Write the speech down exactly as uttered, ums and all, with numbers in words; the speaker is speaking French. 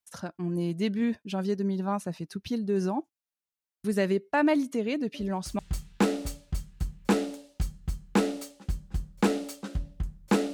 On est début janvier deux mille vingt, ça fait tout pile deux ans. Vous avez pas mal itéré depuis le lancement.